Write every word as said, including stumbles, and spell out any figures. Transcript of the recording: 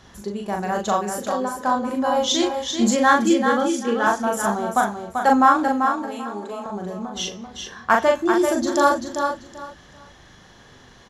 TV camera ચોવીસ કલાક કામગીરી કરાશે, જેનાથી દિવસ કે રાતના સમય પણ તમામ તમામ મદદ મળશે. આ તકનીકી સજ્જતા